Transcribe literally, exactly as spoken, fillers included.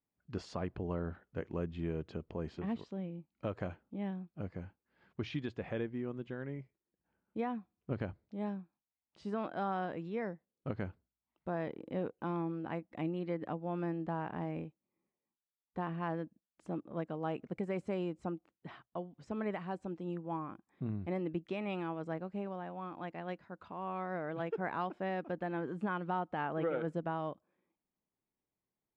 discipler that led you to places? Ashley. Okay. Yeah. Okay. Was she just ahead of you on the journey? Yeah. Okay. Yeah. She's on uh, a year. Okay. But it, um, I I needed a woman that I that had some like a like because they say some a, somebody that has something you want. Mm. And in the beginning, I was like, okay, well, I want like I like her car or like her outfit, but then it was, it's not about that. Like right. It was about